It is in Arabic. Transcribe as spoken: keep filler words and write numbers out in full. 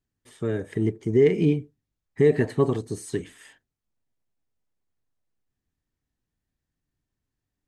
في في الابتدائي هي كانت فترة الصيف.